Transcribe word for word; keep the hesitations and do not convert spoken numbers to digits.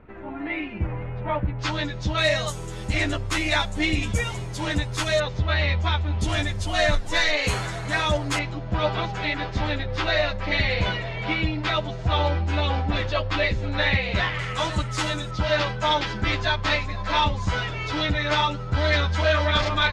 For me, smoking twenty twelve in the V I P. twenty twelve swag, popping twenty twelve tag. Y'all nigga broke, I'm spending twenty twelve cash. You ain't never sold blow with your blessing ass. I'm a twenty twelve boss, bitch, I paid the cost. twenty dollars gram, twelve rounds on my